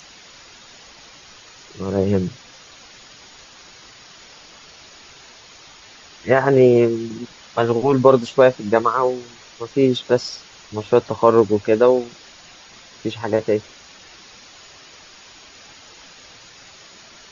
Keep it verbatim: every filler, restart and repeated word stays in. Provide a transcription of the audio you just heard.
ولا يهم. يعني مشغول برضه شوية في الجامعة، ومفيش بس مشروع تخرج وكده، ومفيش حاجة تاني.